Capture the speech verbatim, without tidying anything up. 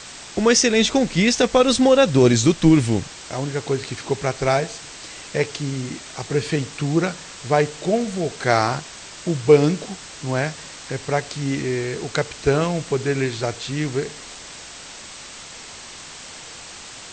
Uma excelente conquista para os moradores do Turvo. A única coisa que ficou para trás é que a prefeitura vai convocar o banco, não é, é para que eh, o capitão, o Poder Legislativo